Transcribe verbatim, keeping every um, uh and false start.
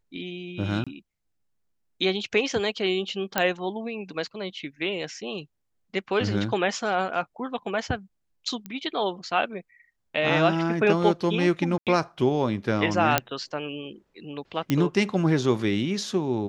E, Aham. e a gente pensa, né, que a gente não tá evoluindo, mas quando a gente vê assim, depois a gente Aham. começa, a, a curva começa a subir de novo, sabe? É, eu acho que Ah, foi um então eu tô pouquinho meio que no comigo. platô, então, né? Exato, você tá no, no E não platô. tem como resolver isso,